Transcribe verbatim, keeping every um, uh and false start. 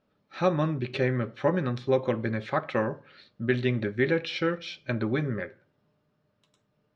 Hammond became a prominent local benefactor, building the village church and the windmill.